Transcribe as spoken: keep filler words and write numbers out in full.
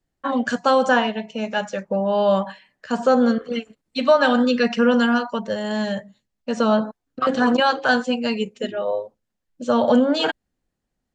한번 갔다 오자 이렇게 해가지고 갔었는데 이번에 언니가 결혼을 하거든. 그래서 잘 다녀왔다는 생각이 들어. 그래서 언니랑